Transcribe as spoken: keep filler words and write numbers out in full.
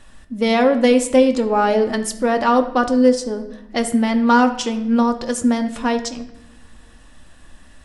There they stayed a while, and spread out but a little, as men marching, not as men fighting.